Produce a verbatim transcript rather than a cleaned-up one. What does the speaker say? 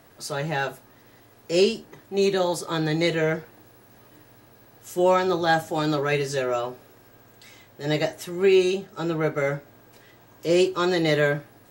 So I have eight needles on the knitter, four on the left, four on the right, a zero. Then I got three on the ribber, eight on the knitter,